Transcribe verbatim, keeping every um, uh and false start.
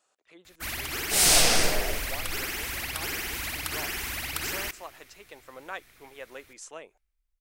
Page of the Sir Lancelot had taken from a knight whom he had lately slain.